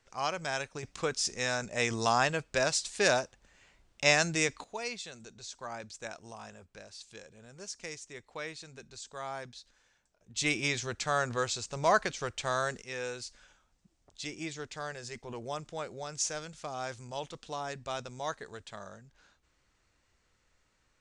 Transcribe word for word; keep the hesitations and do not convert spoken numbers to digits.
automatically puts in a line of best fit and the equation that describes that line of best fit. And in this case, the equation that describes G E's return versus the market's return is G E's return is equal to one point one seven five multiplied by the market return